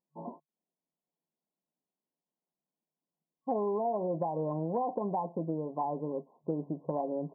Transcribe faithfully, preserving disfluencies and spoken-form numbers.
Hello, everybody, and welcome back to The Advisor with Stacey Clemens.